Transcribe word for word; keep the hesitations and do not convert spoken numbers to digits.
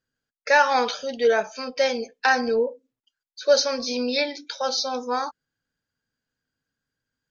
quarante rue de la Fontaine Anneau, soixante-dix mille trois cent vingt